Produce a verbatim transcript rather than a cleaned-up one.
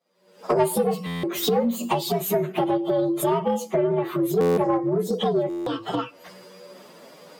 Com as seves percussões, as suas são caracterizadas por uma fusão pela música e o teatro.